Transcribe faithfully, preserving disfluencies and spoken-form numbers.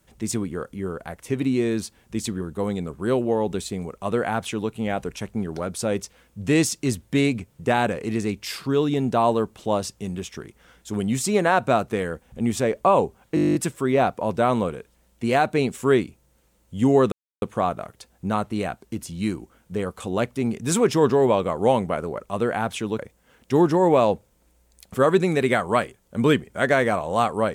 They see what your, your activity is. They see where you're going in the real world. They're seeing what other apps you're looking at. They're checking your websites. This is big data. It is a trillion dollar plus industry. So when you see an app out there and you say, oh, it's a free app, I'll download it. The app ain't free. You're the product, not the app. It's you. They are collecting. This is what George Orwell got wrong, by the way. Other apps you're looking at. George Orwell, for everything that he got right, and believe me, that guy got a lot right.